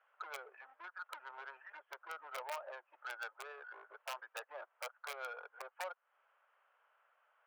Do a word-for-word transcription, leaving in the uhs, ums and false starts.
Une des choses que je me réjouis, c'est que nous avons ainsi préservé le, le sang italien, parce que les forces